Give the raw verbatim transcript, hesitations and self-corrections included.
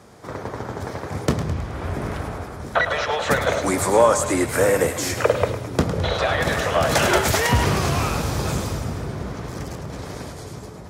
Visual friendly. We've lost the advantage. Target neutralized.